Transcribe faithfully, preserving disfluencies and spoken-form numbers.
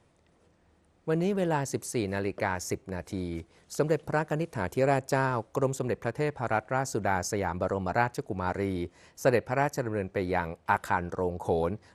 วันนี้เวลา สิบสี่นาฬิกาสิบนาทีสมเด็จพระกนิษฐาธิราชเจ้ากรมสมเด็จพระเทพรัตนราชสุดาสยามบรมราชกุมารีเสด็จพระราชดำเนินไปยังอาคารโรงโขน